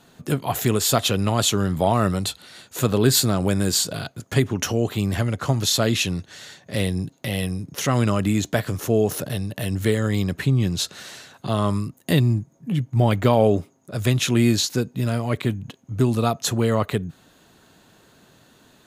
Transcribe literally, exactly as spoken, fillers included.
I feel it's such a nicer environment for the listener when there's uh, people talking, having a conversation, and and throwing ideas back and forth, and and varying opinions. Um, and my goal eventually is that, you know, I could build it up to where I could